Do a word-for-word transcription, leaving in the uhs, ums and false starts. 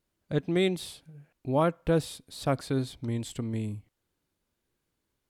It means, what does success means to me?